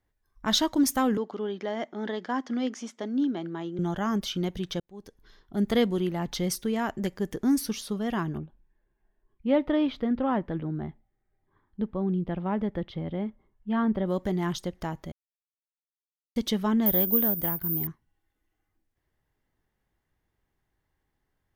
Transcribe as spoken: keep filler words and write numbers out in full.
Așa cum stau lucrurile, în regat nu există nimeni mai ignorant și nepriceput în treburile acestuia decât însuși suveranul. El trăiește într-o altă lume. După un interval de tăcere, ea întrebă pe neașteptate: "Este ceva neregulă, draga mea?"